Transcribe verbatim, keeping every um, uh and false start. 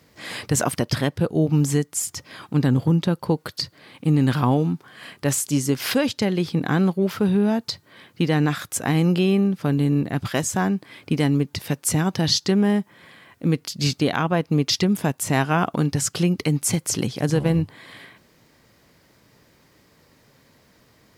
das auf der Treppe oben sitzt und dann runterguckt in den Raum, das diese fürchterlichen Anrufe hört, die da nachts eingehen von den Erpressern, die dann mit verzerrter Stimme, mit die, die arbeiten mit Stimmverzerrer und das klingt entsetzlich. Also wenn